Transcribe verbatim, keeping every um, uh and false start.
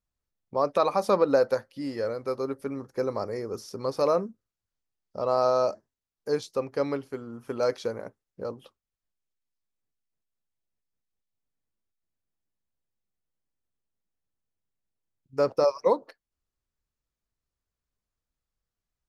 ما انت على حسب اللي هتحكيه، يعني انت هتقولي الفيلم بيتكلم عن ايه، بس مثلا انا قشطة مكمل في ال... في الاكشن يعني، يلا. ده بتاع ذا روك.